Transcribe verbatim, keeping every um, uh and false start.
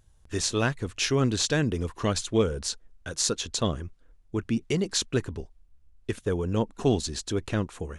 This lack of true understanding of Christ's words at such a time would be inexplicable if there were not causes to account for it.